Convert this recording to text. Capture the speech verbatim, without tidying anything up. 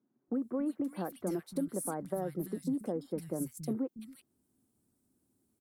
We briefly touched on a simplified version of the ecosystem in which